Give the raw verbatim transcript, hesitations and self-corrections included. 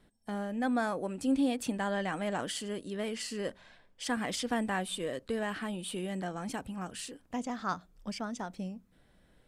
呃，那么我们今天也请到了两位老师，一位是上海师范大学对外汉语学院的王小平老师。大家好，我是王小平。